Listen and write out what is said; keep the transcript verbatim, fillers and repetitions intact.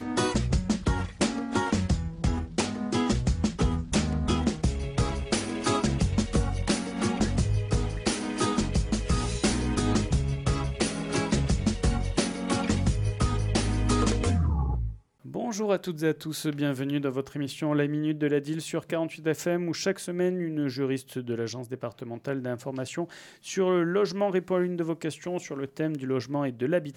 Bonjour à toutes et à tous, bienvenue dans votre émission La Minute de la D I L sur quarante-huit F M où chaque semaine une juriste de l'Agence départementale d'information sur le logement répond à l'une de vos questions sur le thème du logement et de l'habitat.